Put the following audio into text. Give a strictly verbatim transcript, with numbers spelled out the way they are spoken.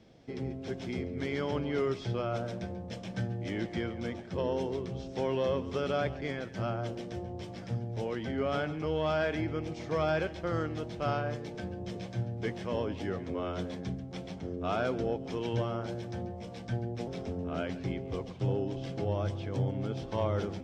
To keep me on your side, you give me cause for love that I can't hide. For you I know I'd even try to turn the tide. Because you're mine, I walk the line. I keep a close watch on this heart of